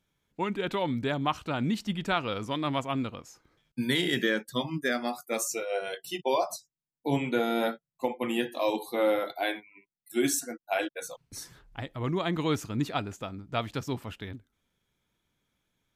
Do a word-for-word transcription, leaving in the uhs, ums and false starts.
Und der Tom, der macht da nicht die Gitarre, sondern was anderes. Nee, der Tom, der macht das äh, Keyboard und äh, komponiert auch äh, einen größeren Teil der Songs. Aber nur einen größeren, nicht alles dann. Darf ich das so verstehen?